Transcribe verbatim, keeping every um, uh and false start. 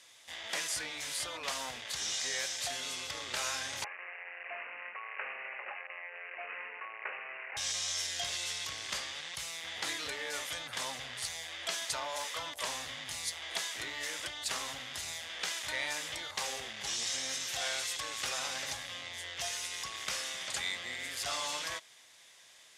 and seems so long to get to the line. We live in homes, talk on phones, hear the tone. Can you hold moving past this line? T V's on it.